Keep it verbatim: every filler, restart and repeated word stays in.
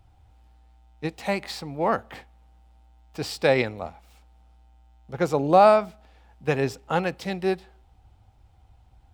It takes some work to stay in love. Because a love that is unattended